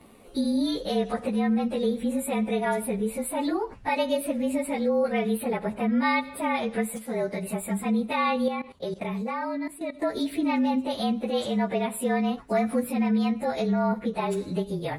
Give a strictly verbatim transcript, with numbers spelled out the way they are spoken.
y eh, posteriormente el edificio será entregado al Servicio de Salud para que el Servicio de Salud realice la puesta en marcha, el proceso de autorización sanitaria, el traslado, ¿no es cierto? Y finalmente entre en operaciones o en funcionamiento el nuevo hospital de Quillón.